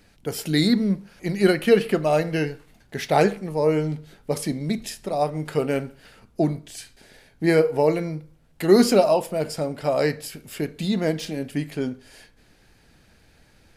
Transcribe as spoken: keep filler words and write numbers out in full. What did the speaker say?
das Leben in ihrer Kirchgemeinde gestalten wollen, was sie mittragen können. Und wir wollen größere Aufmerksamkeit für die Menschen entwickeln,